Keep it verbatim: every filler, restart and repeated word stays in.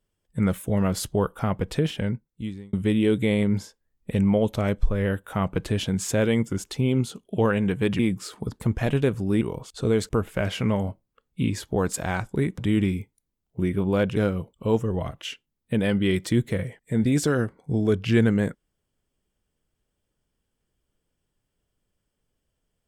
in the form of sport competition using video games in multiplayer competition settings as teams or individual leagues with competitive legals. So there's professional esports athlete, Duty, League of Legends, Overwatch, and N B A two K. And these are legitimate